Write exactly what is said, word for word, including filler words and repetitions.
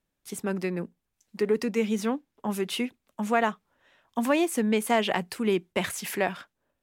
qui se moquent de nous. De l'autodérision, en veux-tu, en voilà. Envoyez ce message à tous les persifleurs.